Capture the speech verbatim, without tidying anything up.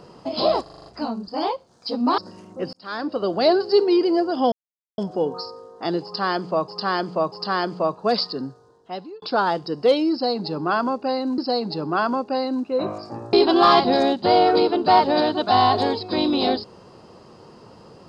Here comes Aunt Jemima. It's time for the Wednesday meeting of the home folks. And it's time, folks, time, folks, time for a question. Have you tried today's Aunt Jemima pancakes? Aunt Jemima pancakes? Even lighter, they're even better. The batter's creamier.